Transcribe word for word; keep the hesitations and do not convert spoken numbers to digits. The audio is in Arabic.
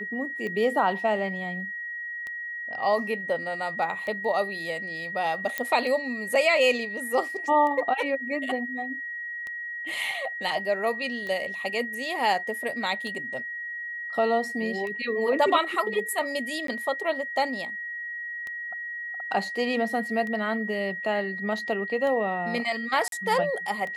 بتموت بيزعل فعلا يعني. اه جدا، انا بحبه قوي يعني، ب- بخاف عليهم زي عيالي بالظبط. اه ايوه جدا يعني. لا جربي ال- الحاجات دي هتفرق معاكي جدا. خلاص ماشي و... اوكي، وانتي وطبعا حاولي برضه تسمديه من فترة للتانية. اشتري مثلا سماد من عند بتاع المشتل وكده و من المشتل